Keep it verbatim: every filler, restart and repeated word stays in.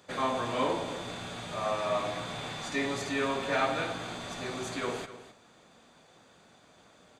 Comp remote, uh, stainless steel cabinet, stainless steel